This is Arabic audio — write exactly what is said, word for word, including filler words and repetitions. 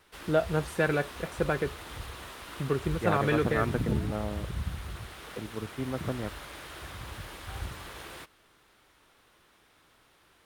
لا نفس سعر الاكل، احسبها كده. البروتين مثلا يعني اعمل له مثلا كام؟ عندك ال- البروتين مثلا يعني